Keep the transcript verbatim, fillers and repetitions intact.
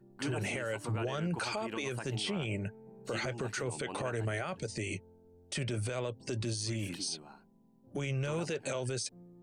to inherit one copy of the gene for hypertrophic cardiomyopathy to develop the disease. We know that Elvis